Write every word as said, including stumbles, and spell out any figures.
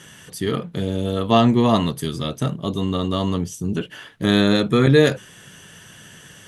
anlatıyor. Ee, Van Gogh'u anlatıyor zaten. Adından da anlamışsındır. Ee, böyle